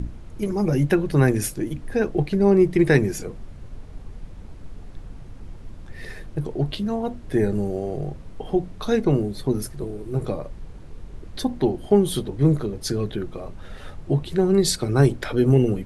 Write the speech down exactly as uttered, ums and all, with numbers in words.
今まだ行ったことないんですけど、一回沖縄に行ってみたいんですよ。なんか沖縄って、あの、北海道もそうですけど、なんか、ちょっと本州と文化が違うというか、沖縄にしかない食べ物もいっ